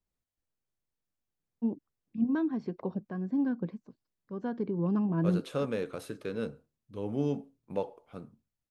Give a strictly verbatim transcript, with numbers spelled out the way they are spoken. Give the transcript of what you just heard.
어, 민망하실 것 같다는 생각을 했었어. 여자들이 워낙 맞아. 많으니까. 처음에 갔을 때는 너무 막 한